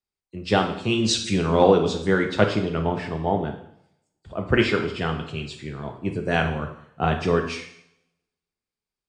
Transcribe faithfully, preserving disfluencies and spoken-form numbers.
in John McCain's funeral. It was a very touching and emotional moment. I'm pretty sure it was John McCain's funeral, either that or uh, George